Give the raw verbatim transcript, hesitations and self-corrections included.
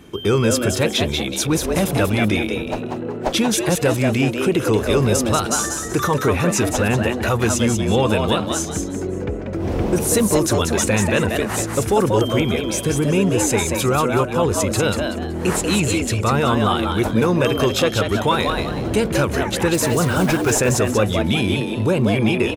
Illness protection needs with F W D. Choose F W D Critical Illness Plus, the comprehensive plan that covers you more than once. With simple-to-understand benefits, affordable premiums that remain the same throughout your policy term, it's easy to buy online with no medical checkup required. Get coverage that is one hundred percent of what you need when you need it.